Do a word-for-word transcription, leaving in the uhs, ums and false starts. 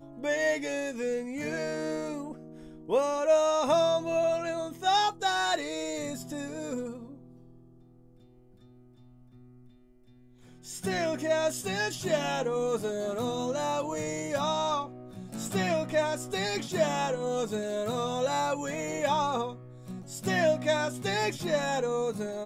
bigger than you. What a humble little thought that is too. Still casting shadows in all that we are. Still casting shadows in all that we are. Still casting shadows in